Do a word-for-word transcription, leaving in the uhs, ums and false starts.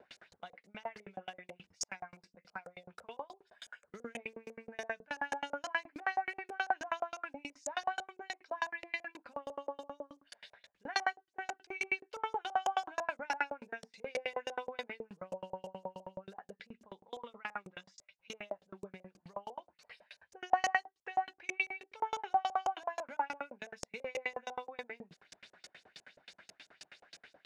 like Mary Maloney sound the clarion call. Ring the bell like Mary Maloney sound the clarion call. Let the people all around us hear the women roar. Let the people all around us hear the women roar. Let the people all around us hear the women